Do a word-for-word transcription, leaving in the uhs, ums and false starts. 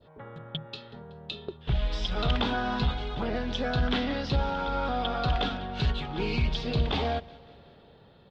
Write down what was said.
Somehow, when time is up, you need to get